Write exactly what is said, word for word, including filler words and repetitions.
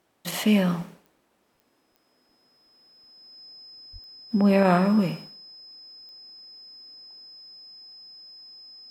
Feel, where are we?